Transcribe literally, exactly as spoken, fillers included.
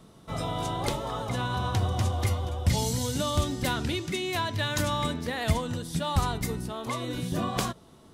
òun ló ń dà mí bí àdàrán jẹ́ olùṣọ́ àgùntàn mi.